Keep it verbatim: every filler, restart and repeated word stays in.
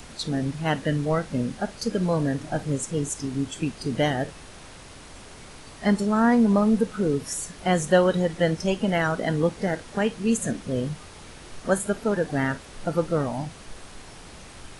Richmond had been working up to the moment of his hasty retreat to bed, and lying among the proofs, as though it had been taken out and looked at quite recently, was the photograph of a girl.